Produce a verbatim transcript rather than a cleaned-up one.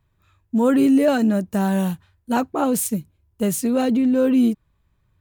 Mórílè ọ̀nà tààrà lápá òsì tẹ̀síwájú lórí